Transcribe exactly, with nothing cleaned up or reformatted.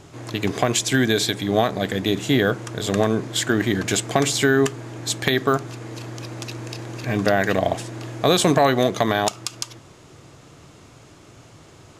You can punch through this if you want, like I did here. There's a one screw here. Just punch through this paper and back it off. Now this one probably won't come out.